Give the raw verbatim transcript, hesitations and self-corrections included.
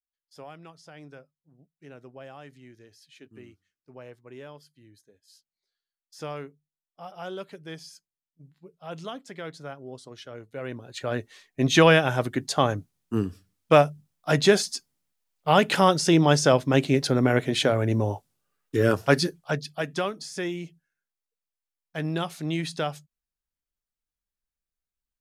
So I'm not saying that, you know, the way I view this should be mm. the way everybody else views this. So I, I look at this. I'd like to go to that Warsaw show very much. I enjoy it. I have a good time. Mm. But I just, I can't see myself making it to an American show anymore. Yeah. I, just, I, I don't see enough new stuff